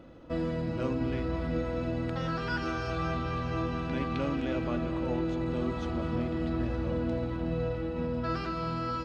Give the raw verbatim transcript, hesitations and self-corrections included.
lonely, made lonelier by the calls of those who have made it their home.